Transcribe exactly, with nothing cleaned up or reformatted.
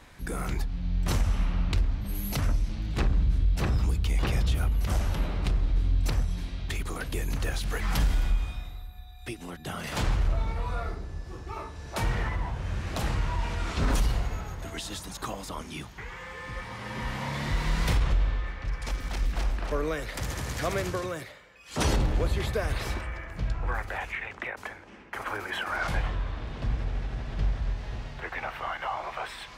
Gunned. We can't catch up. People are getting desperate. People are dying. The Resistance calls on you. Berlin. Come in, Berlin. What's your status? We're in bad shape, Captain. Completely surrounded. They're gonna find all of us.